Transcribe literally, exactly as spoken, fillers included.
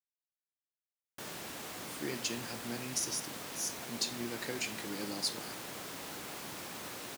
Friedgen had many assistants and continued her coaching career elsewhere.